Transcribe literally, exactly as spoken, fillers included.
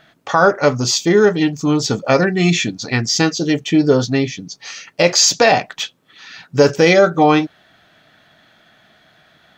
part of the sphere of influence of other nations and sensitive to those nations, expect that they are going